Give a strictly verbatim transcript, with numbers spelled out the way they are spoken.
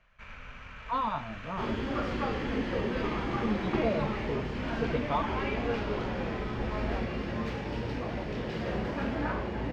Ah, vai. Muito perto. Você tem carro?